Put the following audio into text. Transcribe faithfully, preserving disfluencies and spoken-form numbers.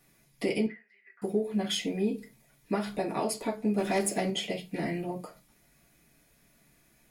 Der intensive Geruch nach Chemie macht beim Auspacken bereits einen schlechten Eindruck.